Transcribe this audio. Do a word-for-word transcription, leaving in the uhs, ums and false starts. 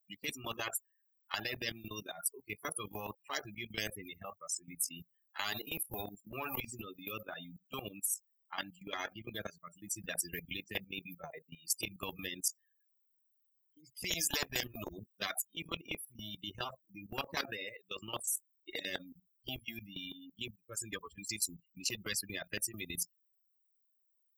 educate mothers and let them know that, okay, first of all, try to give birth in a health facility. And if for one reason or the other you don't, and you are giving birth at a facility that is regulated maybe by the state government, please let them know that even if the, the health, the worker there does not um, give you the, give the person the opportunity to initiate breastfeeding at thirty minutes,